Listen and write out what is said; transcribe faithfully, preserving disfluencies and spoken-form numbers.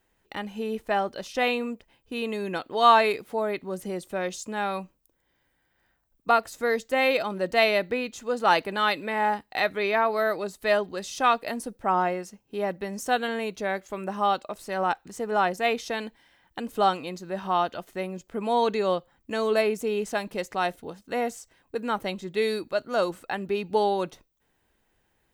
and he felt ashamed, he knew not why, for it was his first snow. Buck's first day on the Daya beach was like a nightmare. Every hour was filled with shock and surprise. He had been suddenly jerked from the heart of civilization and flung into the heart of things primordial. No lazy, sun-kissed life was this, with nothing to do but loaf and be bored.